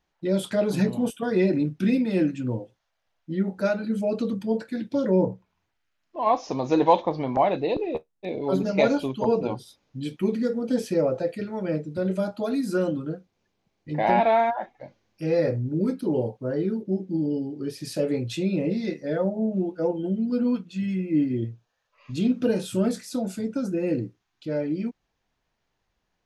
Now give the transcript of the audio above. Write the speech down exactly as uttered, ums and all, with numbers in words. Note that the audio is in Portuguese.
E aí os caras uhum. reconstroem ele, imprimem ele de novo. E o cara, ele volta do ponto que ele parou. Nossa, mas ele volta com as memórias dele? Com as memórias todas, de tudo que aconteceu até aquele momento. Então ele vai atualizando, né? Então, caraca! É, muito louco. Aí o, o, esse Seventeen aí é o, é o número de, de impressões que são feitas dele. Que aí